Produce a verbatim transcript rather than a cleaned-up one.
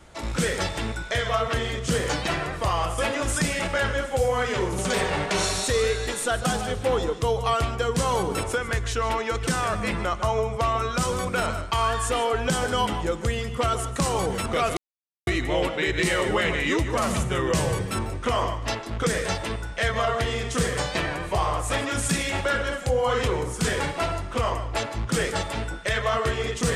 Every trip, fasten your seatbelt before you slip. Take this advice before you go on the road. So make sure your car is not overload. Also learn up your green cross code, cause we won't be there when you cross the road. Clump, clip, every trip, fasten your seatbelt before you slip. Clump, clip, every trip.